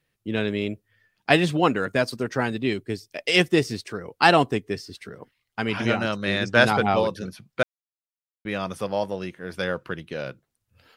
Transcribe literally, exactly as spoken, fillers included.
You know what I mean? I just wonder if that's what they're trying to do. Because if this is true, I don't think this is true. I mean, to I don't honest, know, man. Best Bet Bulletin's, to be honest, of all the leakers, they are pretty good.